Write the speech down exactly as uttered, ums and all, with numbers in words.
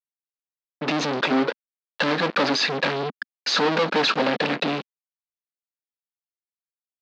These include target processing time, solver-based volatility,